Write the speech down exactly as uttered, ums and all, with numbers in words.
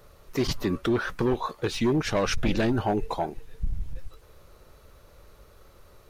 Dich den Durchbruch als Jungschauspieler in Hongkong.